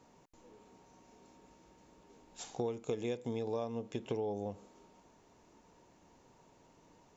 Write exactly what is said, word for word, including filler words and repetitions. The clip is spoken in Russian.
сколько лет милану петрову